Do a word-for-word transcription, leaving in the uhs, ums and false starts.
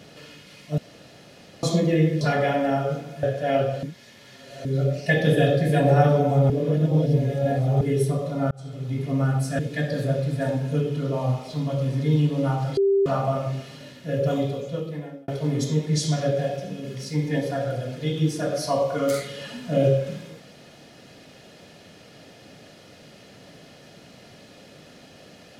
Azt mondja, igazságánál vett el kétezer-tizenháromban a Észak-tanácsadó diplomát szerint, kétezer-tizenöttől a Szombati Zrínyi Donátásában tanított történelmet és népismeretet, szintén szervezett régészet szakkör,